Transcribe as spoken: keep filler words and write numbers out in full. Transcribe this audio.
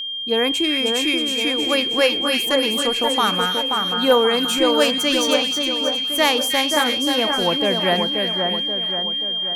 有人去去去为为为森林说说话吗？有人去为这些在山上灭火的人